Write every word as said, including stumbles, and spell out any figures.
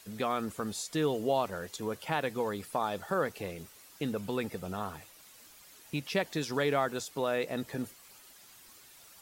gone from still water to a Category five hurricane in the blink of an eye. He checked his radar display and confirmed